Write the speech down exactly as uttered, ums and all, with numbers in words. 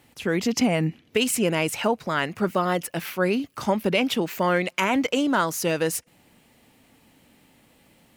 through to ten. B C N A's helpline provides a free, confidential phone and email service